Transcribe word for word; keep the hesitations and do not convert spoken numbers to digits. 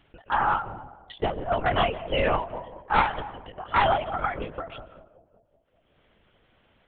Um, she does it overnight too. Uh, this is a highlight from our new version.